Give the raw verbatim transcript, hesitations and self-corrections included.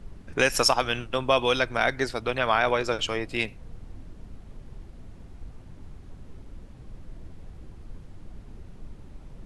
لسه صاحي من النوم بقى، بقول لك مأجز، فالدنيا معايا بايظه شويتين.